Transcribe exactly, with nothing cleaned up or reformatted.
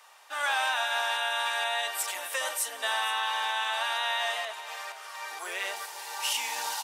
Rides can fill tonight with you.